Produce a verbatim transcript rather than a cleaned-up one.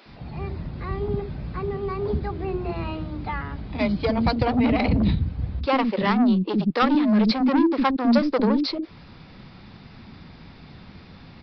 Hanno mangiato merenda. Eh sì, hanno fatto la merenda. Chiara Ferragni e Vittoria hanno recentemente fatto un gesto dolce